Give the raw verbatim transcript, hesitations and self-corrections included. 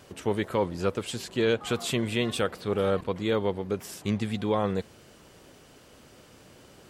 człowiekowi, za te wszystkie przedsięwzięcia, które podjęła wobec indywidualnych